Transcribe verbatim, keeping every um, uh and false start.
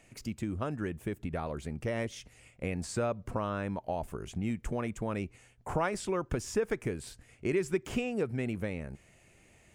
six thousand two hundred fifty dollars in cash and subprime offers. New twenty twenty Chrysler Pacificas. It is the king of minivans.